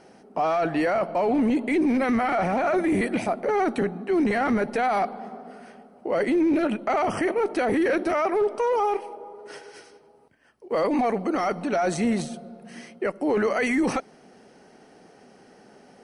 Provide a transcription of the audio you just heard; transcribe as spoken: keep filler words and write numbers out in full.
قال يا قوم إنما هذه الحياة الدنيا متاع وإن الآخرة هي دار القرار. وعمر بن عبد العزيز يقول أيها